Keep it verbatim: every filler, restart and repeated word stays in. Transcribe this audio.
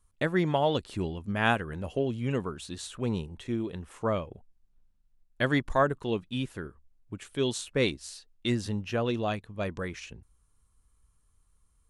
Every molecule of matter in the whole universe is swinging to and fro. Every particle of ether which fills space is in jelly-like vibration.